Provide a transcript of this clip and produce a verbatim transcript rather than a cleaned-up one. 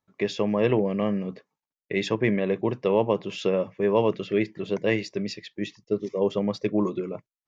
kes oma elu on andnud, ei sobi meile kurta vabadussõja või vabadusvõitluse tähistamiseks püstitatud ausammaste kulude üle.